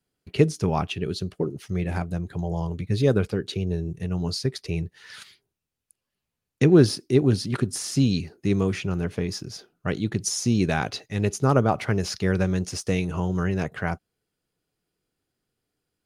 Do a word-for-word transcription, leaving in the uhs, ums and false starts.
kids to watch it, it was important for me to have them come along because yeah, they're thirteen and, and almost sixteen. It was, it was, you could see the emotion on their faces, right? You could see that. And it's not about trying to scare them into staying home or any of that crap.